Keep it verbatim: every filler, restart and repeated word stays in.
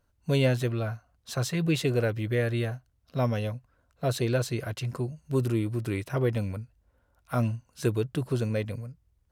मैया जेब्ला सासे बैसोगोरा बिबायारिया लामायाव लासै-लासै आथिंखौ बुद्रुयै-बुद्रुयै थाबायदोंमोन, आं जोबोद दुखुजों नायदोंमोन।